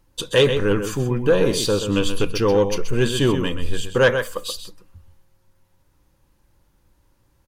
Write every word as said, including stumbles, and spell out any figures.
April Fool Day, says Mister George, resuming his breakfast.